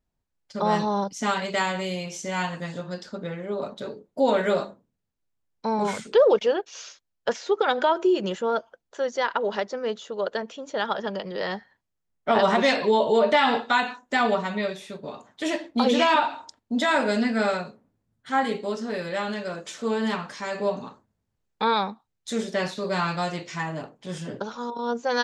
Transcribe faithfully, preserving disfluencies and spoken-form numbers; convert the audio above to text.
特别哦，像意大利、希腊那边就会特别热，就过热不哦，对，暑。我觉得，呃，苏格兰高地，你说自驾，啊我还真没去过，但听起来好像感觉呃，我还没有，还不错。我我，但我巴，但我还没有去过。就是你哦，知也道，你知道有个那个《哈利波特》有一辆那个车那样开过吗？嗯，就是在苏格兰高地拍的，就是。然后在那